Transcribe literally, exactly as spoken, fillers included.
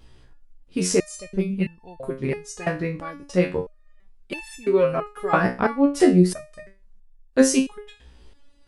He said, stepping in awkwardly and standing by the table. If you will not cry, I will tell you something. A secret.